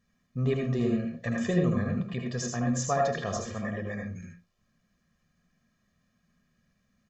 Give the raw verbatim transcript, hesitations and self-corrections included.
Neben den Empfindungen gibt es eine zweite Klasse von Elementen.